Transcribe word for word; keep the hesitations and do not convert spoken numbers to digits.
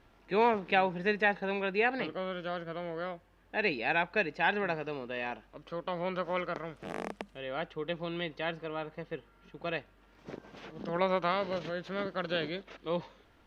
क्यों, क्या वो फिर से रिचार्ज खत्म कर दिया आपने? रिचार्ज खत्म हो गया। अरे यार आपका रिचार्ज बड़ा खत्म होता है यार। अब छोटा फोन से कॉल कर रहा हूँ। अरे वाह, छोटे फोन में रिचार्ज करवा रखे, फिर शुक्र है। थोड़ा सा था बस, इसमें भी कट जाएगी। ओह